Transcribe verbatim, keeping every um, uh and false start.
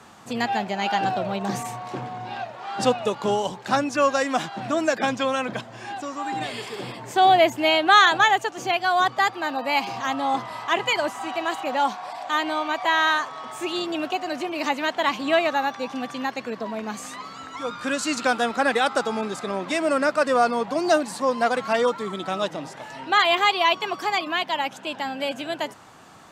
になったんじゃないかなと思います。ちょっとこう感情が今どんな感情なのか想像できないんですけど。そうですね、まあ、まだちょっと試合が終わった後なのであのある程度落ち着いてますけど、あのまた次に向けての準備が始まったらいよいよだなっていう気持ちになってくると思います。今日苦しい時間帯もかなりあったと思うんですけども、ゲームの中ではあのどんなふうにそう流れ変えようというふうに考えてたんですか。まあやはり相手もかなり前から来ていたので自分たち